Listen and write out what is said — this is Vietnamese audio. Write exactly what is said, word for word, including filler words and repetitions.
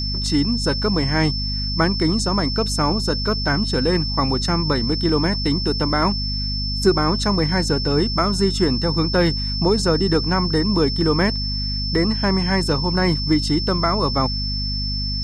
chín, giật cấp mười hai. Bán kính gió mạnh cấp sáu, giật cấp tám trở lên, khoảng một trăm bảy mươi ki lô mét tính từ tâm bão. Dự báo trong mười hai giờ tới, bão di chuyển theo hướng Tây, mỗi giờ đi được năm đến mười ki lô mét. Đến hai mươi hai giờ hôm nay, vị trí tâm bão ở vào